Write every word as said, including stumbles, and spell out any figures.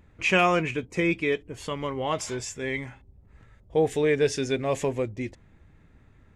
Challenge to take it if someone wants this thing. Hopefully this is enough of a detail.